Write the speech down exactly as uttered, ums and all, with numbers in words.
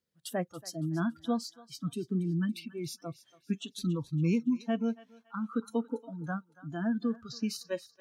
Het feit dat zij naakt was, is natuurlijk een element geweest dat Richardson nog meer moet hebben aangetrokken, omdat daardoor precies werd